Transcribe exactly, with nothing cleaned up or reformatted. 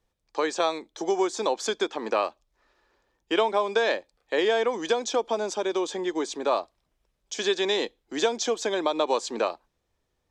더 이상 두고 볼 순 없을 듯합니다. 이런 가운데 에이아이로 위장 취업하는 사례도 생기고 있습니다. 취재진이 위장 취업생을 만나보았습니다.